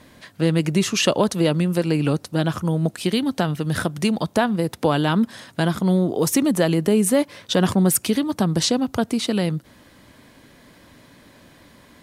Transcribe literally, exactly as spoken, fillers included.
והם הקדישו שעות וימים ולילות, ואנחנו מוכירים אותם ומכבדים אותם ואת פועלם, ואנחנו עושים את זה על ידי זה שאנחנו מזכירים אותם בשם הפרטי שלהם.